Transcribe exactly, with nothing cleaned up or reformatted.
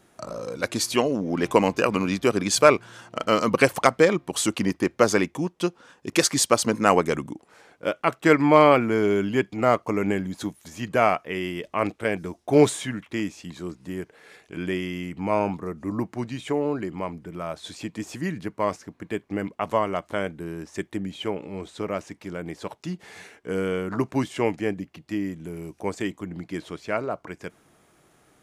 euh, la question ou les commentaires de nos auditeurs. Idriss Fall, un, un bref rappel pour ceux qui n'étaient pas à l'écoute. Et qu'est-ce qui se passe maintenant à Ouagadougou? euh, Actuellement, le lieutenant-colonel Youssouf Zida est en train de consulter, si j'ose dire, les membres de l'opposition, les membres de la société civile. Je pense que peut-être même avant la fin de cette émission, on saura ce qu'il en est sorti. Euh, l'opposition vient de quitter le Conseil économique et social après cette